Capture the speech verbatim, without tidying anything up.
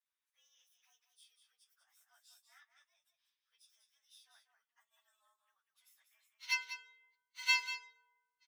They use paper tube, which has got a Scotch snap in it, which is a really short note, and then a long note, just like this.